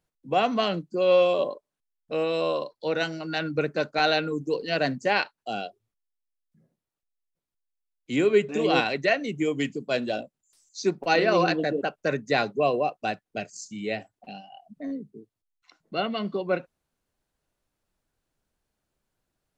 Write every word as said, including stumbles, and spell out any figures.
Bambang ke uh, orang nan berkekalan uduknya rancak. Uh. Iyo itu ah, jadi dia itu panjang supaya awak tetap terjaga awak bersih ya. Uh. Bambang kok ber